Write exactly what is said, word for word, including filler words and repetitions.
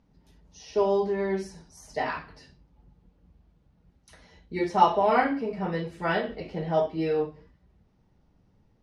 Shoulders stacked. Your top arm can come in front. It can help you